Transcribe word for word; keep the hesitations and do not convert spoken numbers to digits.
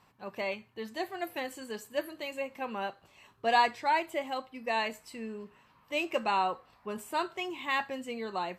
Okay, there's different offenses, there's different things that come up, but I try to help you guys to think about when something happens in your life,